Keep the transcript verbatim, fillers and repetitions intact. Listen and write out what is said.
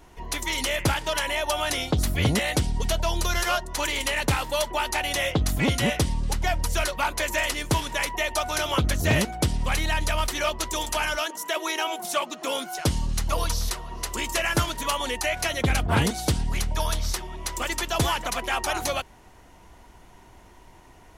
Fine katona ne wamani fine utoto ngururot puri ne ka go kwa karine fine ukep solo bampeze ni mfuta ite kwa kuno mampeze kwa dilanja mafiro kutumfana lonchi te wina mufsho kutumcha dosh we tera no mutima munete kanye kara punch we don't kwa dipita mwata pata pari fwe